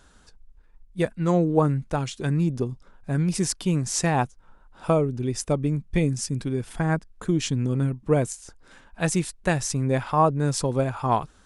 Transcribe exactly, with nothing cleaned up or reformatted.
Yet no one touched a needle, and Missus King sat, hurriedly stubbing pins into the fat cushion on her breast, as if testing the hardness of her heart.